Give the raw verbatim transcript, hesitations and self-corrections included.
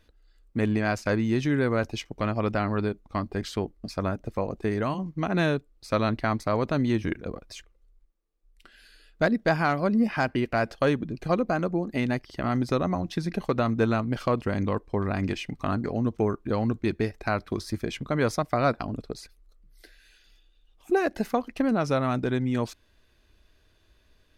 ملی مذهبی یه جوری روایتش بکنه، حالا در مورد کانتکست و مثلا اتفاقات ایران من مثلا کم سوادم یه جوری روایتش کنم. ولی به هر حال یه حقیقت هایی بوده که حالا بنا به اون عینکی که من میذارم، من اون چیزی که خودم دلم میخواد رو انگار پر رنگش میکنم، یا اونو پر یا اونو بهتر توصیفش میکنم، یا اصلا فقط همونو توصیف. حالا اتفاقی که به نظر من داره میفته